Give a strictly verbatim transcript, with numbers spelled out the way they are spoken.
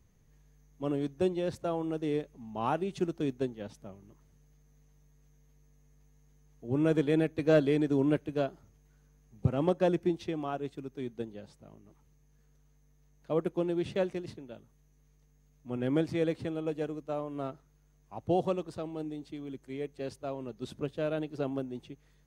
మనం యుద్ధం చేస్తూ ఉన్నది మారీచులతో యుద్ధం చేస్తూ ఉన్నాం. ఉన్నది లేనట్టుగా, లేనిది ఉన్నట్టుగా భ్రమ కల్పించే మారీచులతో యుద్ధం చేస్తూ ఉన్నాం. కాబట్టి కొన్ని విషయాలు తెలిసి ఉండాలి. మొన్న ఎమ్మెల్సీ ఎలక్షన్లలో జరుగుతూ ఉన్న అపోహలకు సంబంధించి, వీళ్ళు క్రియేట్ చేస్తూ ఉన్న దుష్ప్రచారానికి సంబంధించి